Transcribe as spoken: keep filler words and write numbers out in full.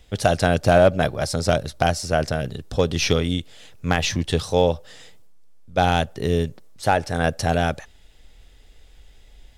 سلطنت طلب نگو، اصلا بحث سلطنت پادشاهی، مشروطه خواه، بعد سلطنت طلب،